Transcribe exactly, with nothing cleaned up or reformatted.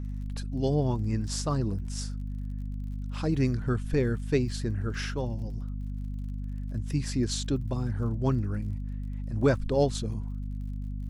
long in silence, hiding her fair face in her shawl, and Theseus stood by her wondering, and wept also.